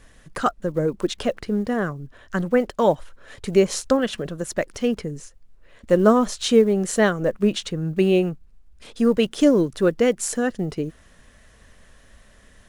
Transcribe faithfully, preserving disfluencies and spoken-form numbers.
cut the rope which kept him down, and went off, to the astonishment of the spectators, the last cheering sound that reached him being, "He will be killed to a dead certainty."